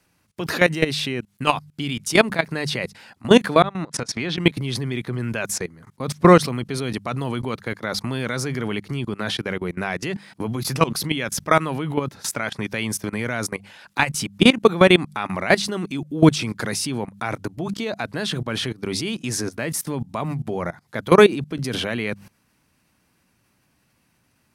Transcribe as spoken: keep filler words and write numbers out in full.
подходящие. Но перед тем, как начать, мы к вам со свежими книжными рекомендациями. Вот в прошлом эпизоде под Новый год как раз мы разыгрывали книгу нашей дорогой Нади. Вы будете долго смеяться про Новый год, страшный, таинственный и разный. А теперь поговорим о мрачном и очень красивом артбуке от наших больших друзей из издательства Бомбора, которые и поддержали это.